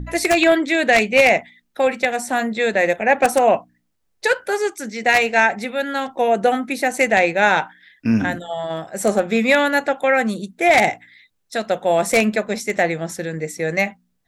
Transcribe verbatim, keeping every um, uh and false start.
私がよんじゅう代で、かおりちゃんがさんじゅう代だから、やっぱそう、ちょっとずつ時代が、自分のこう、ドンピシャ世代が、うん、あの、そうそう、微妙なところにいて、ちょっとこう、選曲してたりもするんですよね。